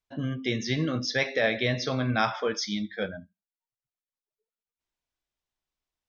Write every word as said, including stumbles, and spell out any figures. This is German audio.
den Sinn und Zweck der Ergänzungen nachvollziehen können.